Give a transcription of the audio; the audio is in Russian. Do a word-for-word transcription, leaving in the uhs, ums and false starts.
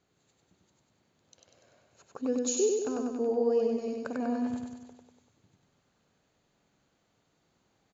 включи обои на экран